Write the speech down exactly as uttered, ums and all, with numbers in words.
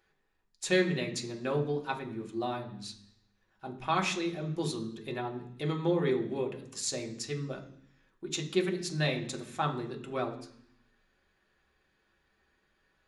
terminating a noble avenue of limes, and partially embosomed in an immemorial wood of the same timber, which had given its name to the family that dwelt.